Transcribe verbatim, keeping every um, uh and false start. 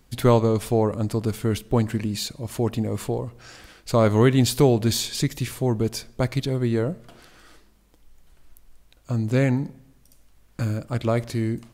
twelve oh four until the first point release of fourteen oh four. So I've already installed this sixty-four bit package over here. And then uh, I'd like to